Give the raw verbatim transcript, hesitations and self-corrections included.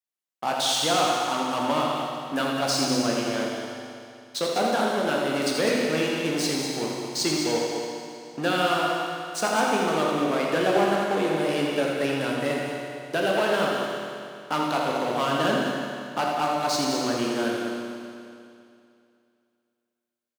At siya ang ama ng kasinungalingan. So tandaan mo natin, it's very plain and simple, simple na sa ating mga buhay, dalawa na po yung na-entertain natin. Dalawa na, ang katotohanan at ang kasinungalingan.